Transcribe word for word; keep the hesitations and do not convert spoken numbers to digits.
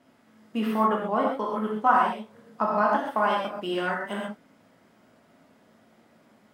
Before the boy could reply, a butterfly appeared and